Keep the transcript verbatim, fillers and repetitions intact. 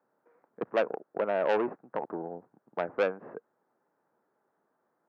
it's like when I always talk to my friends